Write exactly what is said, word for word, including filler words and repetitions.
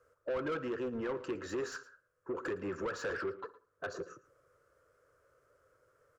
on a des réunions qui existent pour que des voix s'ajoutent à cette fois.